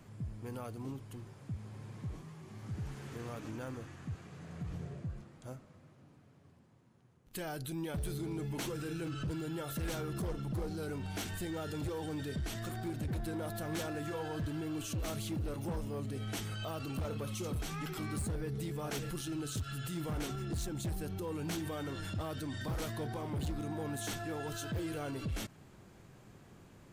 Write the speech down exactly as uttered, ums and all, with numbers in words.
Men adımı unuttum. Men adım näme? Ha? Ta dünya düzgünlü bu gözlerim, onun yaksıyağı kor bu gözlerim. Sen adın yoğundu, kırk birde giden atan yalı yok oldu. Men üçün arşivler kozgoldu. Adım Gorbaçov, yıkıldı Sovet divarı, pırjına çıktı divanım. İçim ceset dolu nivanım. Adım Barack Obama, yigirmi on üç, yok açık İran'ı.